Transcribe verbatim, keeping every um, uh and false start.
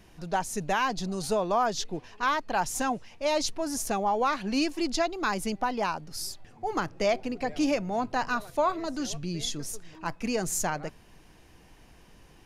Da cidade, no zoológico, a atração é a exposição ao ar livre de animais empalhados. Uma técnica que remonta à forma dos bichos. A criançada